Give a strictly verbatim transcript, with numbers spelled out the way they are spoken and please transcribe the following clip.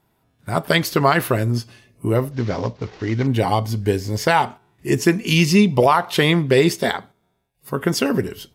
Not thanks to my friends who have developed the Freedom Jobs Business app. It's an easy blockchain-based app for conservatives